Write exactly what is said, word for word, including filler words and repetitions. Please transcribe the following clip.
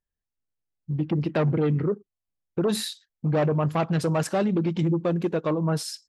bikin kita brain rot, terus nggak ada manfaatnya sama sekali bagi kehidupan kita. Kalau Mas